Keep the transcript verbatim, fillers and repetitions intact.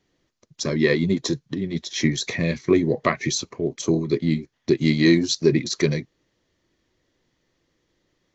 So yeah, you need to you need to choose carefully what battery support tool that you that you use, that it's going to